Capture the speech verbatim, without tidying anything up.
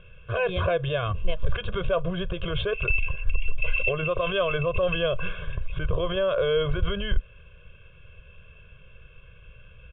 Très bien. Très bien. Est-ce que tu peux faire bouger tes clochettes? On les entend bien, on les entend bien. C'est trop bien. Euh, vous êtes venu